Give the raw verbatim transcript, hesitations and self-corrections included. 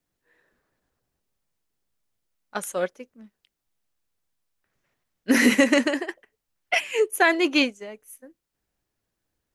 Asortik mi? Sen ne giyeceksin?